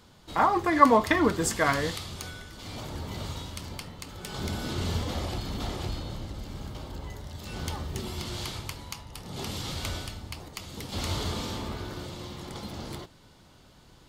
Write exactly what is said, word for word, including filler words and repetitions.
I don't think I'm okay with this guy.